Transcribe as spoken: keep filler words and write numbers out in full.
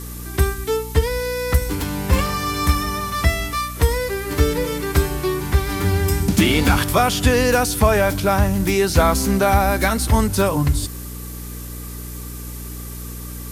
Die Nacht war still, das Feuer klein, wir saßen da ganz unter uns.